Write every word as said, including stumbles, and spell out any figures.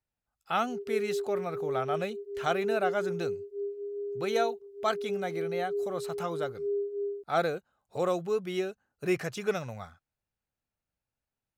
आं पेरिस कर्नारखौ लानानै थारैनो रागा जोंदों। बैयाव पार्किं नागिरनाया खर'साथाव जागोन, आरो हरावबो बेयो रैखाथि गोनां नङा!